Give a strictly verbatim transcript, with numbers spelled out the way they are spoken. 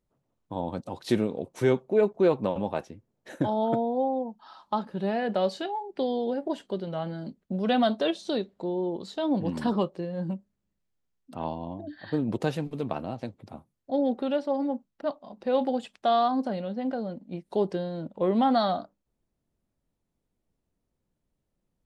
어 억지로 어 구역 꾸역꾸역 넘어가지. 어. 아 그래? 나 수영도 해 보고 싶거든. 나는 물에만 뜰 수 있고 수영은 못 음. 하거든. 어. 아 그럼 못하시는 분들 많아 생각보다. 어 그래서 한번 펴 어 '배워 보고 싶다.' 항상 이런 생각은 있거든. 얼마나